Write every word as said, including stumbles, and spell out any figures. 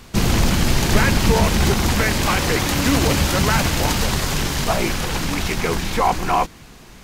That brought to spend my big new ones the last one. Right, we should go sharpen up.